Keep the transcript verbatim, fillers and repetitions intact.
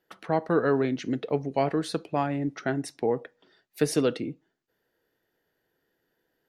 proper arrangement of water supply and transport facility.